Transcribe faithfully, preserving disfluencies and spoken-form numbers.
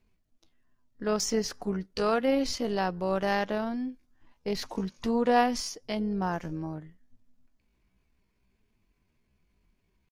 Los escultores elaboraron esculturas en mármol.